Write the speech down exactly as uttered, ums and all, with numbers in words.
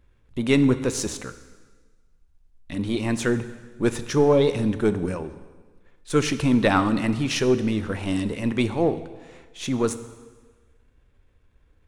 Begin with the sister." And he answered, "With joy and good will." So she came down, and he showed me her hand, and behold, she was